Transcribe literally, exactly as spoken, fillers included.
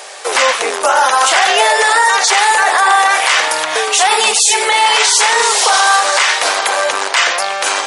穿越了真爱，穿越起美丽神话。